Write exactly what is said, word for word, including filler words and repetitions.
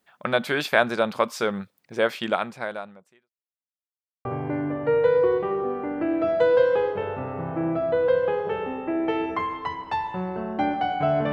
Und natürlich werden sie dann trotzdem sehr viele Anteile an Mercedes.